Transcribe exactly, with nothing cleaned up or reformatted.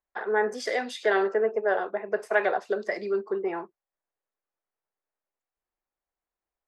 ما عنديش أي مشكلة، أنا كده كده باحب أتفرّج على أفلام تقريبًا كل يوم.